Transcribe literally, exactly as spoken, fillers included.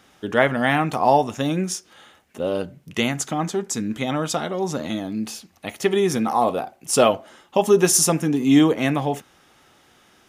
You're driving around to all the things, the dance concerts and piano recitals and activities and all of that. So hopefully this is something that you and the whole